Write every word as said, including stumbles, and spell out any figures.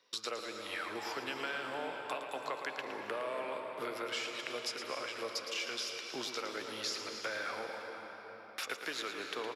Uzdravení hluchoněmého a o kapitolu dál ve verších dvacet dva až dvacet šest uzdravení slepého. V epizodě toho